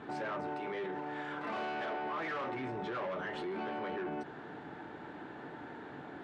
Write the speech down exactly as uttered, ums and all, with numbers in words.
sounds of D major. Uh, now, while you're on D's in general, and actually, if I hear